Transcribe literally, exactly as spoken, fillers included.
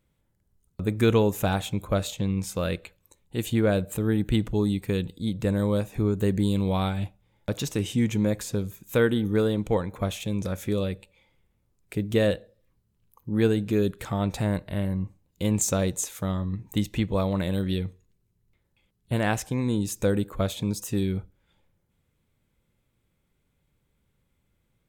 The good old-fashioned questions like, if you had three people you could eat dinner with, who would they be and why? Just a huge mix of thirty really important questions I feel like could get really good content and insights from these people I want to interview. And asking these thirty questions to